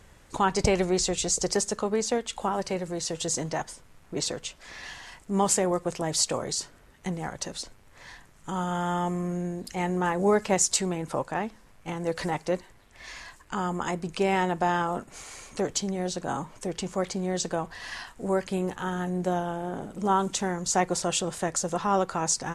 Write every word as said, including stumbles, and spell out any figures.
Quantitative research is statistical research. Qualitative research is in-depth research. Mostly I work with life stories and narratives. Um, and my work has two main foci, and they're connected. Um, I began about thirteen years ago, thirteen, fourteen years ago, working on the long-term psychosocial effects of the Holocaust